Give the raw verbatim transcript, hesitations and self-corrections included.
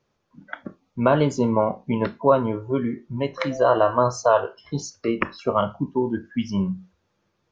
Malaisément, une poigne velue maîtrisa la main sale crispée sur un couteau de cuisine.